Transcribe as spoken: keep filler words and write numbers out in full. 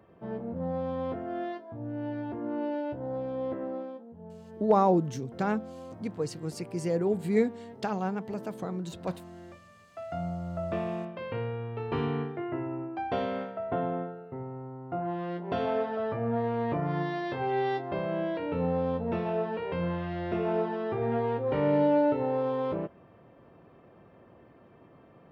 o áudio, tá? Depois, se você quiser ouvir, tá lá na plataforma do Spotify.